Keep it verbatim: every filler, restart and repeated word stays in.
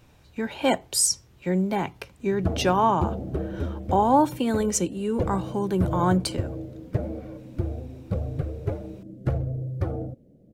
your hips, your neck, your jaw, all feelings that you are holding on to.